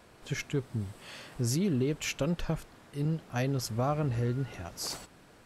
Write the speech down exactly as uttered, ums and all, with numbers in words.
Sie stirbt nie. Sie lebt standhaft in eines wahren Helden Herz.